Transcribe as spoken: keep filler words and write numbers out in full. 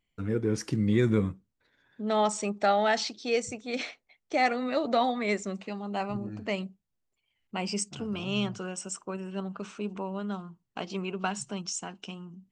Meu Deus, que medo. Nossa, então acho que esse que, que era o meu dom mesmo, que eu mandava muito É. bem. Mas de Ah, instrumentos, essas coisas, eu nunca fui boa, não. Admiro bastante, sabe? Quem